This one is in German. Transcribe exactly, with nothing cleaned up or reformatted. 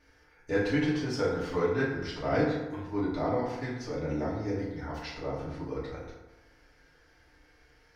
Er tötete seine Freundin im Streit und wurde daraufhin zu einer langjährigen Haftstrafe verurteilt.